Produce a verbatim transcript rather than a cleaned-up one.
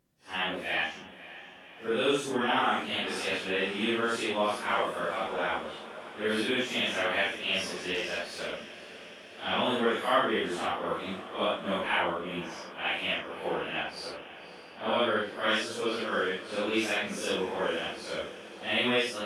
Time with action. For those who were not on campus yesterday, the university lost power for a couple hours. There was a good chance I would have to cancel today's episode. Not only were the carburetors not working, but no power means I can't record an episode. However, the crisis was averted, so at least I can still record an episode. Anyways,